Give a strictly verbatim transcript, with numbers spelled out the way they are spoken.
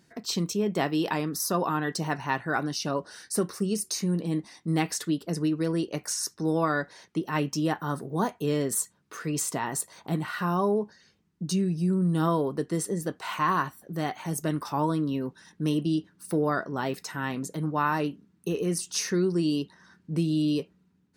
Chintia Devi. I am so honored to have had her on the show. So please tune in next week as we really explore the idea of what is priestess and how do you know that this is the path that has been calling you maybe for lifetimes, and why it is truly the